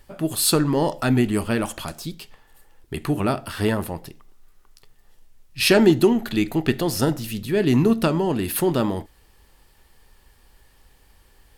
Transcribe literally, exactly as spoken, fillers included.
pour seulement améliorer leur pratique, mais pour la réinventer. Jamais donc les compétences individuelles et notamment les fondamentaux